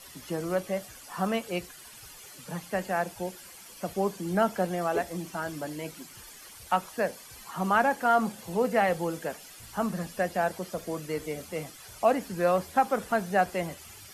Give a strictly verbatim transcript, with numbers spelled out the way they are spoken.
जरूरत है हमें एक भ्रष्टाचार को सपोर्ट न करने वाला इंसान बनने की। अक्सर हमारा काम हो जाए बोलकर हम भ्रष्टाचार को सपोर्ट देते रहते हैं और इस व्यवस्था पर फंस जाते हैं